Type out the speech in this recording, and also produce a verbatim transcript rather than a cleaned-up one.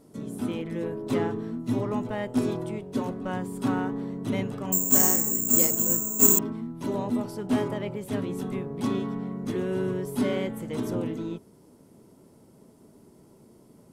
Si c'est le cas, pour l'empathie, tu t'en passeras. Même quand t'as le diagnostic, faut encore se battre avec les services publics. Le sept, c'est d'être solide.